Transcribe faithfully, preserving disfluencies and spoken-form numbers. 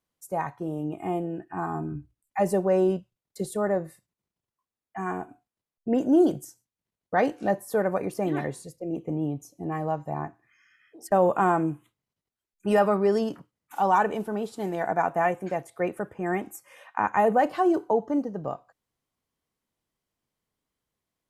stacking and um, as a way to sort of uh, meet needs, right? That's sort of what you're saying yeah. there, is just to meet the needs. And I love that. So um, you have a really, a lot of information in there about that. I think that's great for parents. Uh, I like how you opened the book